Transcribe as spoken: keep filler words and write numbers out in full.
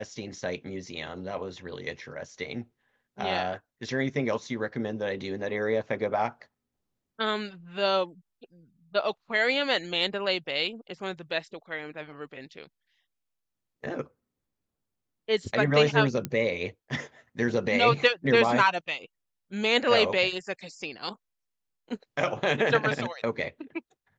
a Steam Site museum. That was really interesting. Yeah. Uh, is there anything else you recommend that I do in that area if I go back? Um, the the aquarium at Mandalay Bay is one of the best aquariums I've ever been to. Oh, It's I didn't like they realize there have was a bay. There's a no, bay there, there's nearby. not a bay. Mandalay Oh, Bay okay. is a casino. Oh, It's a resort. okay.